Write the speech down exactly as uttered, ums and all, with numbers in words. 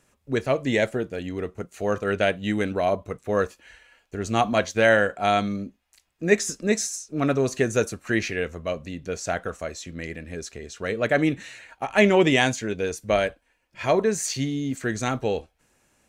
without the effort that you would have put forth, or that you and Rob put forth, there's not much there. Um, Nick's, Nick's one of those kids that's appreciative about the, the sacrifice you made in his case, right? Like, I mean, I know the answer to this, but how does he, for example,